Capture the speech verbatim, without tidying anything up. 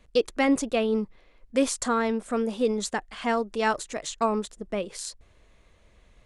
It bent again, this time from the hinge that held the outstretched arms to the base.